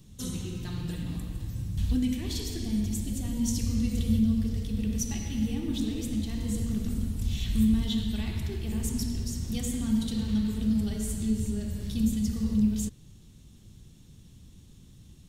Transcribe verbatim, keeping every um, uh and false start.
Там отримала. У найкращих студентів спеціальності комп'ютерні науки та кібербезпеки є можливість навчатися за кордоном в межах проєкту Erasmus плюс. Я сама нещодавно повернулася із Кінстонського університету.